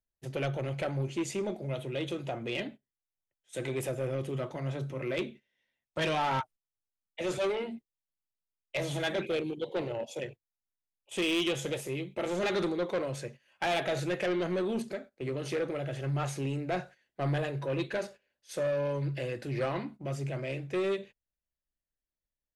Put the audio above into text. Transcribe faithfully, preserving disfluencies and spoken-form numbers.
Yo te la conozca muchísimo, congratulations también. Sé que quizás tú la conoces por ley, pero ah, esas son, esas son las que todo el mundo conoce. Sí, yo sé que sí, pero esas son las que todo el mundo conoce. Ahora, las canciones que a mí más me gustan, que yo considero como las canciones más lindas, más melancólicas, son eh, Too Young, básicamente.